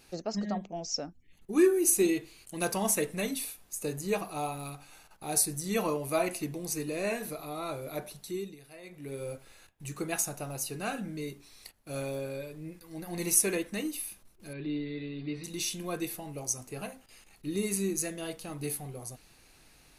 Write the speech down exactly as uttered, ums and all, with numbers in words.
Je sais pas ce que t'en Mhm. penses. Oui, oui, c'est, on a tendance à être naïf, c'est-à-dire à, à se dire euh, on va être les bons élèves, à euh, appliquer les règles euh, du commerce international, mais euh, on, on est les seuls à être naïfs. Euh, les, les- les Chinois défendent leurs intérêts, les Américains défendent leurs intérêts.